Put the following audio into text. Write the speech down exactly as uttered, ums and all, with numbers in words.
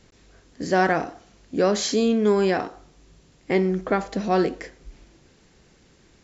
Zara Yoshinoya and Craftholic